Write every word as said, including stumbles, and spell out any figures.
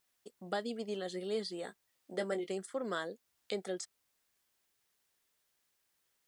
va dividir l'església, de manera informal, entre els seus membres.